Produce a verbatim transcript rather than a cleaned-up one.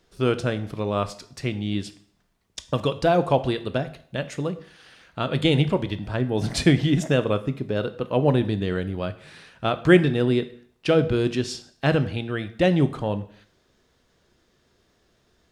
thirteen for the last ten years. I've got Dale Copley at the back, naturally. Uh, again, he probably didn't pay more than two years now that I think about it, but I want him in there anyway. Uh, Brendan Elliott, Joe Burgess, Adam Henry, Daniel Conn.